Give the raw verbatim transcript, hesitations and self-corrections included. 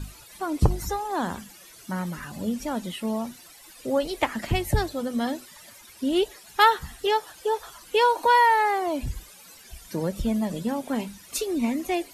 放轻松了，妈妈微笑着说。我一打开厕所的门，咦啊，妖妖妖怪！昨天那个妖怪竟然在